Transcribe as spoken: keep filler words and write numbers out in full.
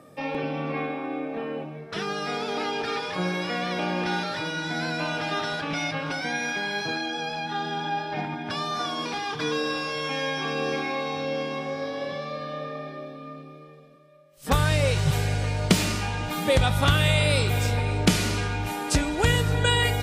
Fight, baby, fight.